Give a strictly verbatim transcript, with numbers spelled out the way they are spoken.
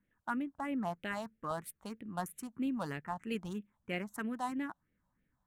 અમિતભાઈ મહેતાએ પર સ્થિત મસ્જિદની મુલાકાત લીધી ત્યારે સમુદાયના